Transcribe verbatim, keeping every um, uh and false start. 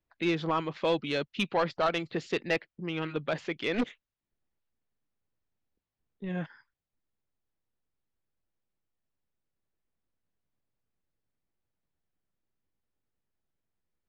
the Islamophobia. People are starting to sit next to me on the bus again. Yeah.